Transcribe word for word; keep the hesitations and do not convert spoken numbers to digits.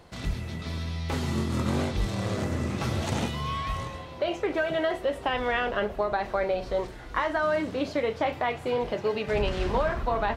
Thanks for joining us this time around on four by four Nation. As always, be sure to check back soon because we'll be bringing you more four by